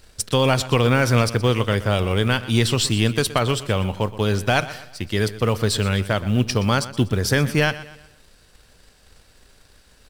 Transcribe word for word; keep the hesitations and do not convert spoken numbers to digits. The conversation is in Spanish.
todas las coordenadas en las que puedes localizar a Lorena y esos siguientes pasos que a lo mejor puedes dar si quieres profesionalizar mucho más tu presencia